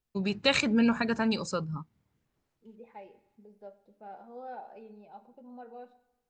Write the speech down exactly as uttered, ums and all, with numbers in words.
وبيتاخد منه حاجة تانية قصادها. دي حقيقة بالظبط. فهو يعني اعتقد هم اربعة وعشرين